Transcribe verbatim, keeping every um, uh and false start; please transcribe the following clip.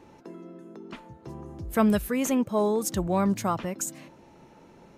From the freezing poles to warm tropics,